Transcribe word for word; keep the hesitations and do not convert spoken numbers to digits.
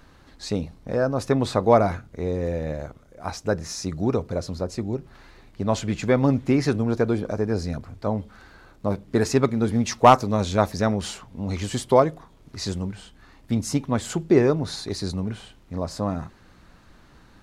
Sim, é, nós temos agora é, a Cidade Segura, a Operação Cidade Segura, e nosso objetivo é manter esses números até, dois, até dezembro. Então, nós, perceba que em dois mil e vinte e quatro nós já fizemos um registro histórico, esses números. Em vinte e cinco nós superamos esses números em relação a